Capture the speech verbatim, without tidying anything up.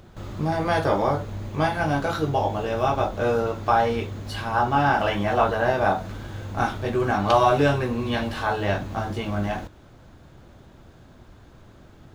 ไม่ไม่แต่ว่าไม่ถ้างั้นก็คือบอกมาเลยว่าแบบเออไปช้ามากอะไรเงี้ยเราจะได้แบบอ่ะไปดูหนังรอเรื่องหนึ่งยังทันเลยอ่ะจริงวันเนี้ย